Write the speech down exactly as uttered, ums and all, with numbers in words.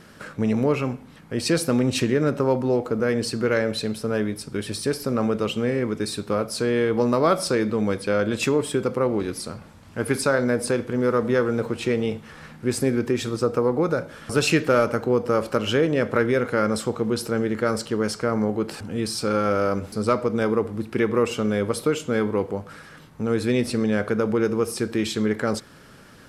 Мы не можем. Естественно, мы не член этого блока, да, и не собираемся им становиться. То есть, естественно, мы должны в этой ситуации волноваться и думать, а для чего все это проводится. Официальная цель, к примеру, объявленных учений весны две тысячи двадцатого года – защита такого-то вторжения, проверка, насколько быстро американские войска могут из э, Западной Европы быть переброшены в Восточную Европу. Но, извините меня, когда более двадцати тысяч американцев